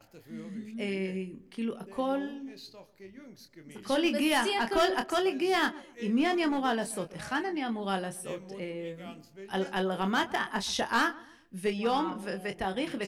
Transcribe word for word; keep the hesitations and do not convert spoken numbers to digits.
כאילו הכל, הכל הגיע, הכל, הכל הגיע, עם מי אני אמורה לעשות, היכן אני אמורה לעשות, על, על רמת השעה ויום ותאריך